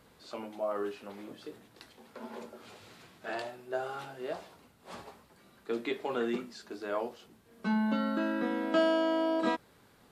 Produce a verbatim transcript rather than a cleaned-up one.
some of my original music. And uh, yeah, go get one of these because they're awesome.